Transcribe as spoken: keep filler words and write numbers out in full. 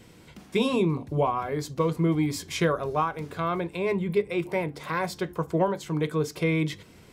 Theme-wise, both movies share a lot in common, and you get a fantastic performance from Nicolas Cage